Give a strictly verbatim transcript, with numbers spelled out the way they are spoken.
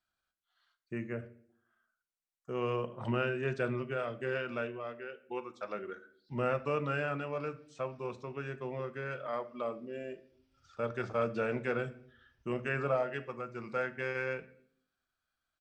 ठीक है। तो हमें ये चैनल पे आके लाइव आके बहुत अच्छा लग रहा है। मैं तो नए आने वाले सब दोस्तों को ये कहूंगा कि आप लाजमी सर के साथ ज्वाइन करें, क्योंकि इधर आके पता चलता है कि